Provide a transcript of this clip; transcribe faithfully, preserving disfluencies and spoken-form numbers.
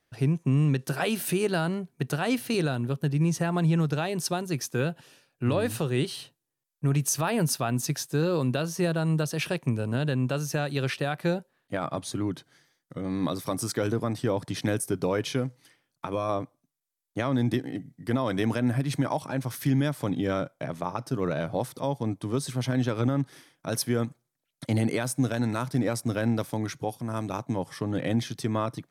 hinten mit drei Fehlern, mit drei Fehlern wird eine Denise Herrmann hier nur dreiundzwanzigste Mhm. Läuferig nur die zweiundzwanzigste Und das ist ja dann das Erschreckende, ne? Denn das ist ja ihre Stärke. Ja, absolut. Ähm, also Franziska Hildebrand hier auch die schnellste Deutsche. Aber ja, und in dem, genau, in dem Rennen hätte ich mir auch einfach viel mehr von ihr erwartet oder erhofft auch. Und du wirst dich wahrscheinlich erinnern, als wir in den ersten Rennen, nach den ersten Rennen davon gesprochen haben, da hatten wir auch schon eine ähnliche Thematik